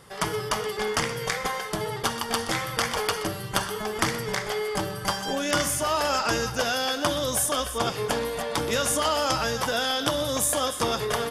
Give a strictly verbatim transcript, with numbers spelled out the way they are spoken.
ويصعد للسطح يصعد للسطح